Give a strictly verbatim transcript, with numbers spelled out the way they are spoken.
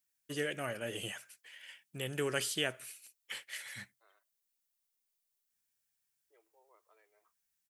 เยอะ ๆ หน่อย อะไรอย่างเงี้ย เน้นดูแล้วเครียด อา อย่างพวกแบบอะไรนะ